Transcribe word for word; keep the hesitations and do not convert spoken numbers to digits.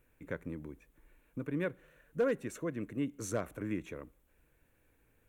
как-нибудь. Например, давайте сходим к ней завтра вечером.